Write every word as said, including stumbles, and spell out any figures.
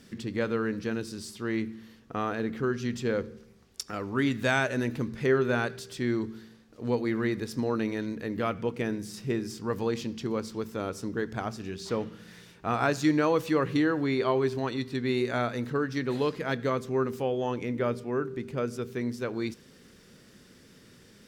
together in Genesis three. Uh, I'd encourage you to uh, read that and then compare that to what we read this morning, and, and God bookends his revelation to us with uh, some great passages. So uh, as you know, if you are here, we always want you to be, uh, encourage you to look at God's Word and follow along in God's Word, because the things that we